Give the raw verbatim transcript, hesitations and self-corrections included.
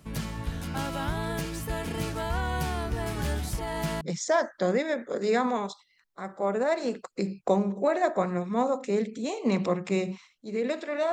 abans d'arribar a veure el cel. Exacto, debe, digamos, acordar y, y concuerda con los modos que él tiene, porque, y del otro lado,